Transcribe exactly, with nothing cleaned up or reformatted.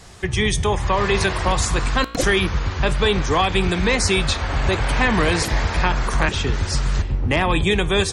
Reduced authorities across the country have been driving the message that cameras cut crashes. Now a university